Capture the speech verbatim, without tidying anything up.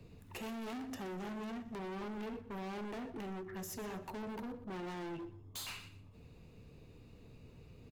Kenya, Tanzania, Burundi, Rwanda, Demokrasia ya Kongo, Malawi.